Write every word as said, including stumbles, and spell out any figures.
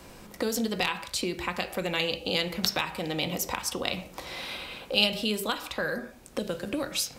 goes into the back to pack up for the night and comes back and the man has passed away. And he has left her the Book of Doors.